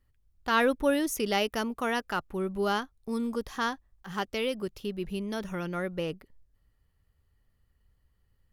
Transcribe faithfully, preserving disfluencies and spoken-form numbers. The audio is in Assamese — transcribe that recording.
তাৰোপৰিও চিলাই কাম কৰা কাপোৰ বোৱা ঊণ গুঠা হাতেৰে গুঠি বিভিন্ন ধৰণৰ বেগ